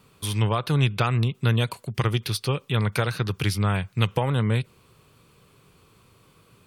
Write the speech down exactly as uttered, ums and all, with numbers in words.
разузнавателни данни на няколко правителства я накараха да признае. Напомняме,